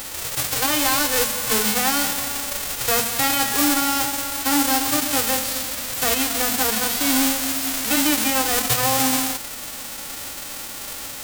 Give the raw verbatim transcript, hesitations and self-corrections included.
Drei Jahre ist schon her, dort feiert Ulrich, Hamza Kurtovic, Said Nasser Hashemi, Willi Violett